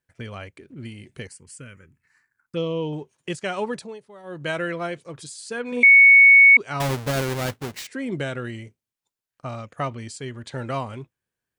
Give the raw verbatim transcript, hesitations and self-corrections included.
like the Pixel seven. So it's got over twenty-four hour battery life, up to seventy-two hour battery life with extreme battery, uh, probably saver turned on.